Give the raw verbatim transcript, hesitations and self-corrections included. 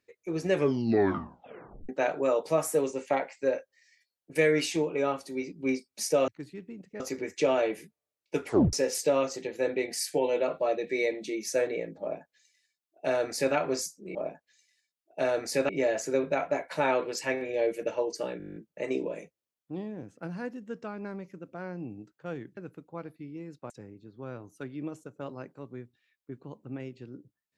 it was never that well. Plus, there was the fact that very shortly after we we started, because you'd been together with Jive, the process started of them being swallowed up by the B M G Sony empire. Um, so that was, um, so that yeah, so that that cloud was hanging over the whole time anyway. Yes, and how did the dynamic of the band cope for quite a few years by stage as well? So you must have felt like, God, we've we've got the major